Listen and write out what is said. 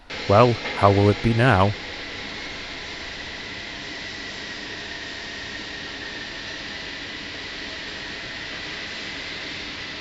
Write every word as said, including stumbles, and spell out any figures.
Well, how will it be now?